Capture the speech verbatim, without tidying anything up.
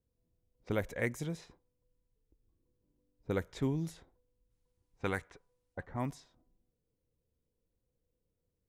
Select Exodus. Select Tools. Select Accounts.